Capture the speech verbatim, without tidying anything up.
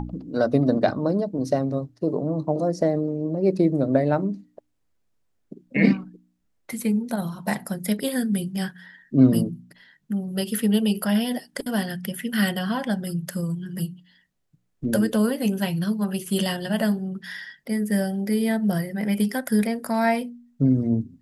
là phim tình cảm mới nhất mình xem thôi, chứ cũng không có xem mấy cái phim gần đây lắm. À, thế chứng tỏ bạn còn xem ít hơn mình nha. Ừ. Mình mấy cái phim đấy mình coi hết ạ. Cơ bản là cái phim Hàn nào hot là mình thường là mình tối Ừ. tối rảnh rảnh nó không có việc gì làm là bắt đầu lên giường đi, uh, mở máy, máy tính các thứ lên coi. Ừ.